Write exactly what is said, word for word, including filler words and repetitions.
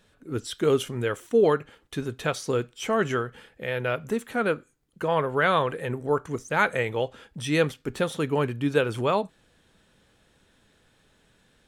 It goes from their Ford to the Tesla Charger, and uh, they've kind of gone around and worked with that angle. G M's potentially going to do that as well.